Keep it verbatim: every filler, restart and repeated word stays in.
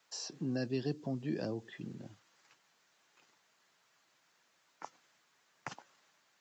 n'avait répondu à aucune.